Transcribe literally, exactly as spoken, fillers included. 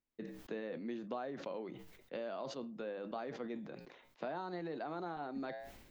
آه، مش ضعيفة قوي، آه، اقصد آه، ضعيفة جدا. فيعني للأمانة ما